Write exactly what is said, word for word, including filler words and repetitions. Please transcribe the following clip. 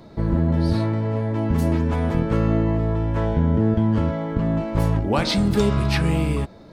Watching vapor trails.